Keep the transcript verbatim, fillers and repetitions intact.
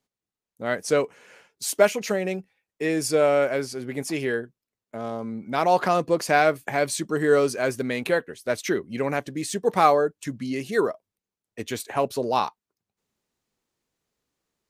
All right. So special training is, uh, as, as we can see here, um, not all comic books have, have superheroes as the main characters. That's true. You don't have to be super powered to be a hero. It just helps a lot.